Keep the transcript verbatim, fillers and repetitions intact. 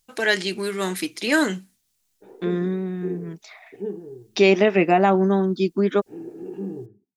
para el jigwirro anfitrión. Mm, ¿qué le regala uno a un jigwirro